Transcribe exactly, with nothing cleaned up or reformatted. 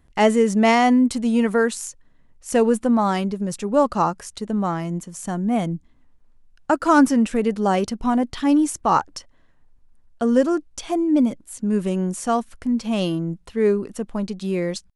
As is man to the universe, so was the mind of Mister Wilcox to the minds of some men. A concentrated light upon a tiny spot, a little ten minutes moving self-contained through its appointed years,